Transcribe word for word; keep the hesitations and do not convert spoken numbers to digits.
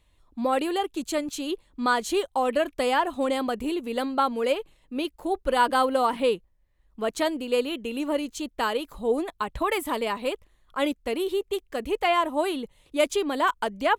Modular किचनची माझी order तयार होण्यामधील विलंबामुळे मी खूप रागावलो आहे. वचन दिलेली डिलिव्हरीची तारीख होऊन आठवडे झाले आहेत आणि तरीही ती कधी तयार होईल याची मला अद्याप